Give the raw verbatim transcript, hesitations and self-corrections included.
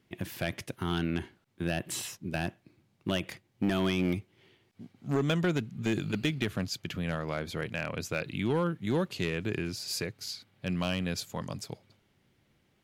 effect on that, that like knowing. Remember the, the, the big difference between our lives right now is that your your kid is six and mine is four months old.